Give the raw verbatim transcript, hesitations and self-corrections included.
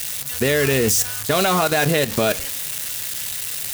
There it is. Don't know how that hit, but